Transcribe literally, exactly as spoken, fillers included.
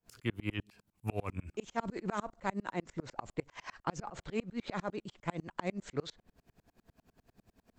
gewählt worden? Ich habe überhaupt keinen Einfluss auf die. Also auf Drehbücher habe ich keinen Einfluss.